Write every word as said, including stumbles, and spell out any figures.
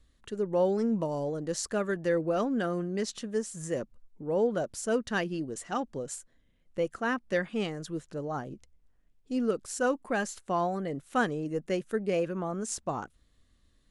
to the rolling ball and discovered their well-known mischievous Zip rolled up so tight he was helpless, they clapped their hands with delight. He looked so crestfallen and funny that they forgave him on the spot.